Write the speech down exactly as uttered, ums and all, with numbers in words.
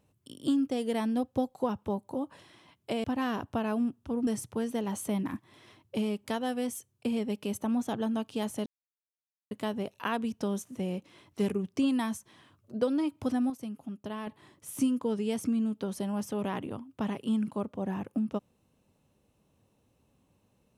integrando poco a poco eh, para, para un, por un después de la cena. Eh, cada vez eh, de que estamos hablando aquí acerca de hábitos, de, de rutinas, ¿dónde podemos encontrar cinco o diez minutos en nuestro horario para incorporar un poco